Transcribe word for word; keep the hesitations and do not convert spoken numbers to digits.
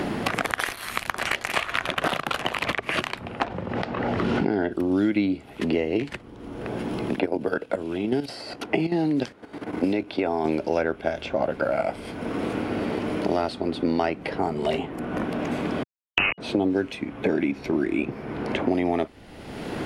All right, Rudy Gay, Gilbert Arenas, and Nick Young letter patch autograph. The last one's Mike Conley. It's number two thirty-three, twenty-one of